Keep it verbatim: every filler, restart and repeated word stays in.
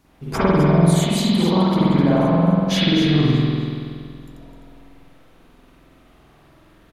Les poignards susciteront quelques larmes chez les jurys.